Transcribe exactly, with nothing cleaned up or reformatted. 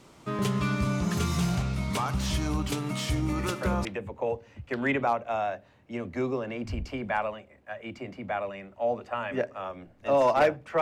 Incredibly difficult. You can read about uh, you know Google and A T and T battling uh, A T and T battling all the time. Yeah. Um, oh, yeah. I've tried.